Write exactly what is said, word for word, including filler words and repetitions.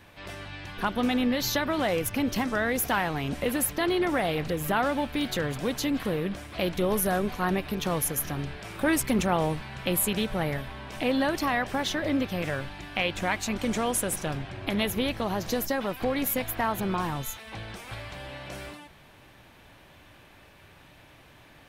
Complementing this Chevrolet's contemporary styling is a stunning array of desirable features which include a dual-zone climate control system, cruise control, a C D player, a low tire pressure indicator, a traction control system, and this vehicle has just over forty-six thousand miles.